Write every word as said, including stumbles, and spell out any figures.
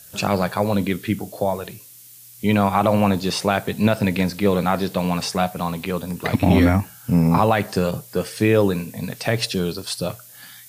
I was like, I want to give people quality. You know, I don't want to just slap it. Nothing against Gildan. I just don't want to slap it on a Gildan. Like, Come on here. now. Mm. I like the, the feel and, and the textures of stuff.